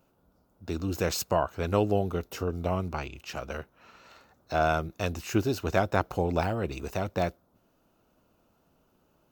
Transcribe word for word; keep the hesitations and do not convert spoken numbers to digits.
they lose their spark. They're no longer turned on by each other. Um, and the truth is, without that polarity, without that